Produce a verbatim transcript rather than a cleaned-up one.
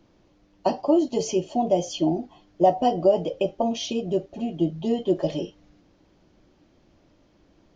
À cause de ses fondations, la pagode est penchée de plus de deux degrés.